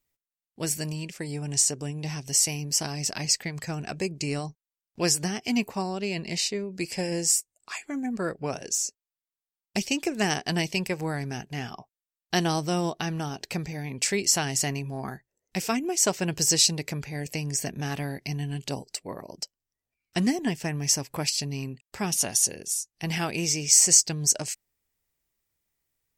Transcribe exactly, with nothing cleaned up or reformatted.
Was the need for you and a sibling to have the same size ice cream cone a big deal? Was that inequality an issue? Because I remember it was. I think of that and I think of where I'm at now. And although I'm not comparing treat size anymore, I find myself in a position to compare things that matter in an adult world. And then I find myself questioning processes and how easy systems of